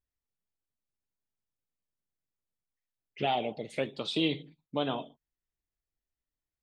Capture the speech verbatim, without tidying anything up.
Claro, perfecto, sí. Bueno,